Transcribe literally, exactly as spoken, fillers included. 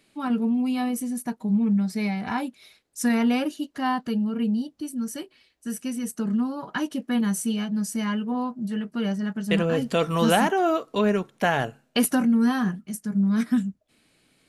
como algo muy a veces hasta común, no sé, ay, soy alérgica, tengo rinitis, no sé. Entonces que si estornudo, ay, qué pena, sí, ah, no sé, algo, yo le podría decir a la persona, ¿Pero ay, no estornudar sé, o, o eructar? estornudar, estornudar.